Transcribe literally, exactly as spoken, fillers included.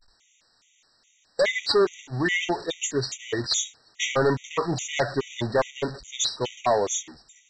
Exit real interest rates are an important factor in government fiscal policy.